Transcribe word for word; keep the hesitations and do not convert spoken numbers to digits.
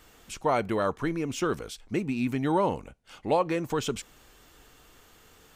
Subscribe to our premium service, maybe even your own. Log in for subscription.